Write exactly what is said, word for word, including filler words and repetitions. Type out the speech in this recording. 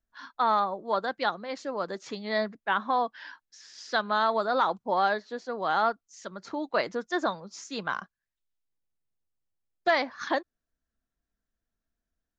呃，我的表妹是我的情人，然后什么我的老婆就是我要什么出轨，就这种戏嘛。对，很